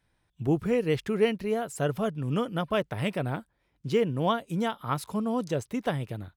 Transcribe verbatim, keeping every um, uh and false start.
ᱵᱩᱯᱷᱮ restaurant ᱨᱮᱭᱟᱜ ᱥᱟᱨᱵᱷᱟᱨ ᱱᱩᱱᱟᱹᱜ ᱱᱟᱯᱟᱭ ᱛᱟᱦᱮᱸ ᱠᱟᱱᱟ ᱡᱮ ᱱᱚᱶᱟ ᱤᱧᱟᱹᱜ ᱟᱸᱥ ᱠᱷᱚᱱ ᱦᱚᱸ ᱡᱟᱹᱥᱛᱤ ᱛᱟᱦᱮᱸ ᱠᱟᱱᱟ ᱾